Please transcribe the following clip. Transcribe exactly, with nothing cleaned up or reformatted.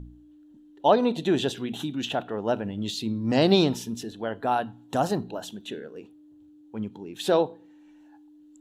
all you need to do is just read Hebrews chapter eleven, and you see many instances where God doesn't bless materially when you believe. So